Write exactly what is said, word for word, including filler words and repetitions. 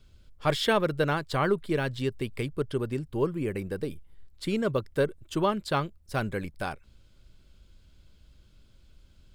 ஹர்ஷாவர்தனா சாளுக்கிய ராஜ்யத்தைக் கைப்பற்றுவதில் தோல்வியடைந்ததை சீன பக்தர் சுவான்சாங் சான்றளித்தார்.